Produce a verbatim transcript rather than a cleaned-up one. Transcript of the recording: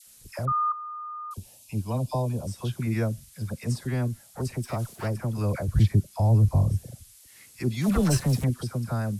And if you want to follow me on social media, it's my Instagram or TikTok right down below. I appreciate all the follows there. If you've been listening to me for some time